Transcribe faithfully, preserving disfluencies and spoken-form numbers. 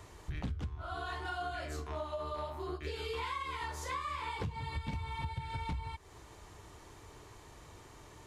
Boa noite, povo, que eu cheguei.